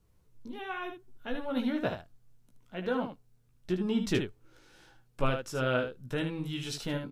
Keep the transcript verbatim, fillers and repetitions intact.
Yeah, I, I didn't want to hear that. I don't. Didn't need to. But uh, then you just can't